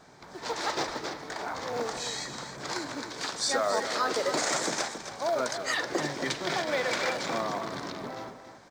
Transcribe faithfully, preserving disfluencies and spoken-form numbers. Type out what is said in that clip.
Sorry. I'll get it. Oh. Thank you. I made it good. Uh,